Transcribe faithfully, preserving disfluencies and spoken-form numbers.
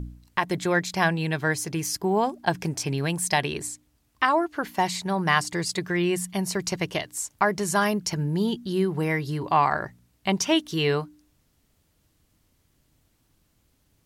at the Georgetown University School of Continuing Studies. Our professional master's degrees and certificates are designed to meet you where you are and take you